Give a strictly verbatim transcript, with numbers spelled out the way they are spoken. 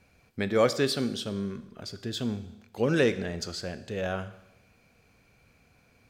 Men det er også det, som, som, altså det, som grundlæggende er interessant, det er,